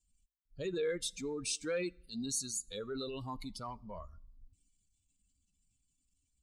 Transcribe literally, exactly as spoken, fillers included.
Hey there, it's George Strait, and this is Every Little Honky Tonk Bar.